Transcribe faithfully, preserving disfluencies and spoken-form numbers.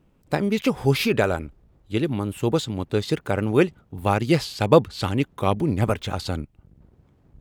تمہ وز چھ ہوشی ڈلان ییٚلہ منصوبس متٲثر کرن وٲلۍ واریاہ سبب سانہِ قابو نیبر چھ آسان۔